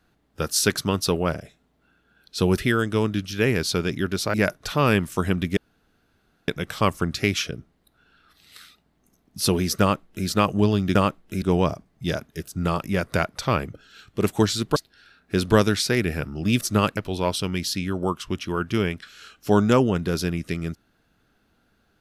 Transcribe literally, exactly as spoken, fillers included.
That's six months away. So with here and going to Judea, so that you're deciding, yeah, time for him to get in a confrontation. So he's not, he's not willing to not go up yet. It's not yet that time. But of course, his, bro- his brothers say to him, leave not, disciples also may see your works which you are doing, for no one does anything in